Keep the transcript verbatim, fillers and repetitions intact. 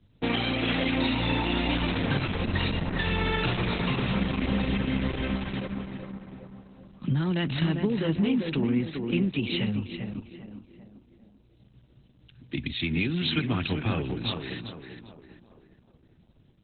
Now let's have all those main stories in detail. B B C News with Michael Poles.